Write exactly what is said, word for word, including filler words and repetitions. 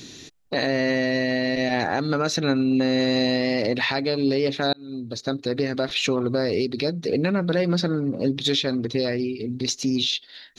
آه، اما مثلا آه، الحاجه اللي هي فعلا بستمتع بيها بقى في الشغل بقى ايه بجد، ان انا بلاقي مثلا البوزيشن بتاعي البرستيج،